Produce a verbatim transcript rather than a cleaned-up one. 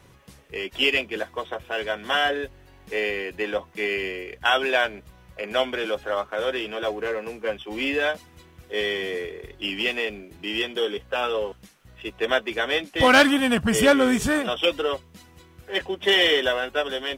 eh, quieren que las cosas salgan mal, eh, de los que hablan en nombre de los trabajadores y no laburaron nunca en su vida, eh, y vienen viviendo el Estado sistemáticamente. ¿Por alguien en especial eh, lo dice? Nosotros, escuché lamentablemente